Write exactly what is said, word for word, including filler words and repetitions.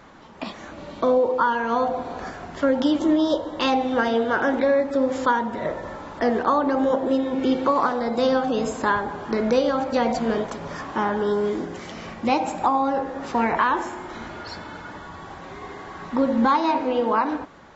O our, forgive me and my mother to Father, and all the mu'min people on the day of Hisab, the day of judgment. Amen. That's all for us. Goodbye, everyone.